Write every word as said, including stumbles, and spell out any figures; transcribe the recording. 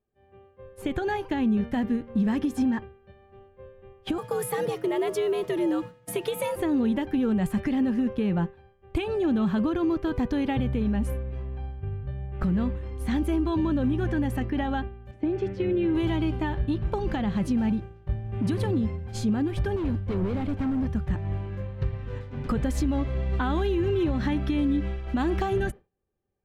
瀬戸内海に浮かぶ岩木島。標高さんびゃくななじゅうメートルの積仙山を抱くような桜の風景は天女の羽衣と例えられています。このさんぜんぼんもの見事な桜は戦時中に植えられたいっぽんから始まり、徐々に島の人によって植えられたものとか。今年も青い海を背景に満開の